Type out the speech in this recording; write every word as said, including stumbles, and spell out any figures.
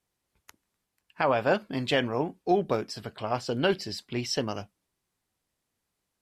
However, in general, all boats of a class are noticeably similar.